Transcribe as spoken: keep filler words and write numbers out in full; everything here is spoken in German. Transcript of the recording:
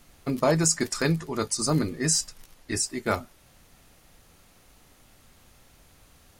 man beides getrennt oder zusammen isst, ist egal.